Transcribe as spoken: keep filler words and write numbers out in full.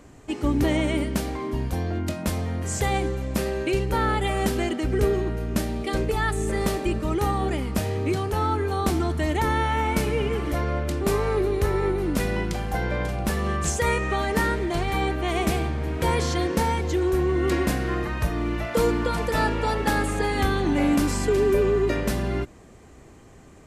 Di comer. Se il mare verde blu cambiasse di colore, io non lo noterei. Mm. Se poi la neve che scende giù tutto un tratto andasse all'insù.